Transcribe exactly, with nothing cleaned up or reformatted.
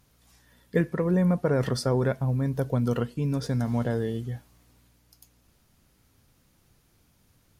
El problema para Rosaura aumenta cuando Regino se enamora de ella.